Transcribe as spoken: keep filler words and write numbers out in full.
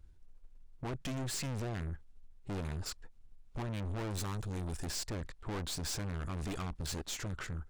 "What do you see there?" he asked, pointing horizontally with his stick towards the center of the opposite structure.